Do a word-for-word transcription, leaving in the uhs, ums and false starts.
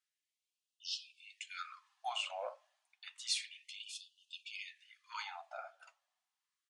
Gilles-Étienne Ossois est issu d'une vieille famille des Pyrénées orientales.